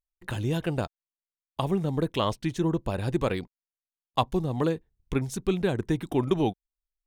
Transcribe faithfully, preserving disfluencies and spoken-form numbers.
കളിയാക്കണ്ട. അവൾ നമ്മടെ ക്ലാസ് ടീച്ചറോട് പരാതി പറയും, അപ്പൊ നമ്മളെ പ്രിൻസിപ്പലിന്റെ അടുത്തേക്ക് കൊണ്ടുപോകും.